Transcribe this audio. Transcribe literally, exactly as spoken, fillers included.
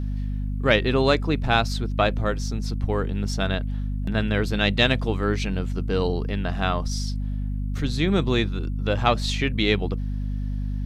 Right. It'll likely pass with bipartisan support in the Senate, and then there's an identical version of the bill in the House. Presumably, the, the House should be able to